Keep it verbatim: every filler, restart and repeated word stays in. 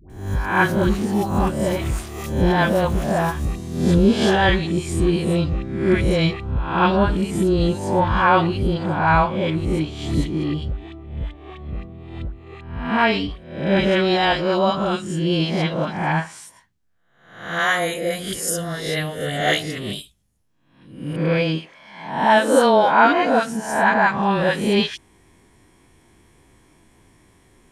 According context, Labelta initially displayed in Britain and what this means for how we think about heritage today. Hi, Benjamin, welcome to the A ten podcast. Hi, thank you so much for inviting me. Great. Uh, so, I'm going to start our conversation